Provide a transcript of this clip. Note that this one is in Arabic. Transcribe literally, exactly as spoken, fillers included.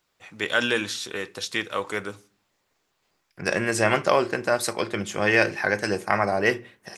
بيقلل الش- التشتيت او كده. لان زي ما انت قلت، انت نفسك قلت من شويه الحاجات اللي اتعمل عليه